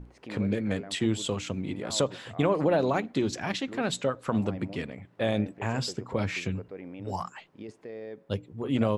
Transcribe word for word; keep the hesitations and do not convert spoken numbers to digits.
commitment to social media. So, you know what, what I like to do is actually kind of start from the beginning and ask the question, why? Like, you know,